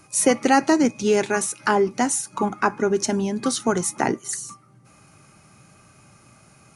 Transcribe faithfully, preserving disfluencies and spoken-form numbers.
Se trata de tierras altas con aprovechamientos forestales.